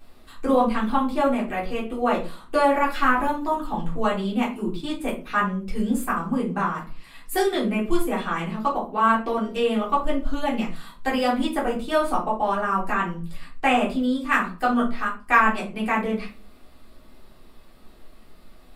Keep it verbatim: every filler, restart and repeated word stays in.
รวมทั้งท่องเที่ยวในประเทศด้วยโดยราคาเริ่มต้นของทัวร์นี้เนี่ยอยู่ที่ เจ็ดพัน ถึง สามหมื่น บาทซึ่งหนึ่งในผู้เสียหายนะคะก็บอกว่าตนเองแล้วก็เพื่อนๆเนี่ยเตรียมที่จะไปเที่ยวสปป.ลาวกันแต่ทีนี้ค่ะกำหนดการเนี่ยในการเดิน